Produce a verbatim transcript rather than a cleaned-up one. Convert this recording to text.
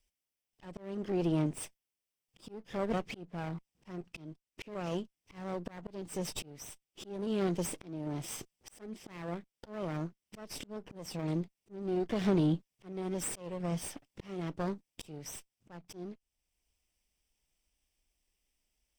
Other ingredients: cucurbital pepo, pumpkin, puree, Halobarbadensis juice, Helianthus annuus, sunflower, oil, vegetable glycerin, manuka honey, Ananas sativus, pineapple juice, lectin,